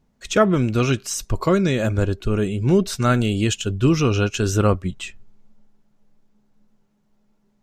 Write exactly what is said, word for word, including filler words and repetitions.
Chciałbym dożyć spokojnej emerytury i móc na niej jeszcze dużo rzeczy zrobić.